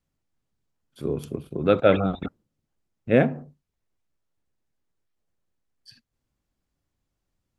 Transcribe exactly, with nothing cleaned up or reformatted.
そうそうそう。だからまあ、え